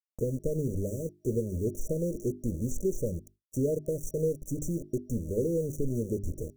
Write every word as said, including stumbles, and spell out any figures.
Company লাভ এবং লোকসানের একটি বিশ্লেষণ চেয়ারপারসনের চিঠির একটি বড় অংশ নিয়ে গঠিত।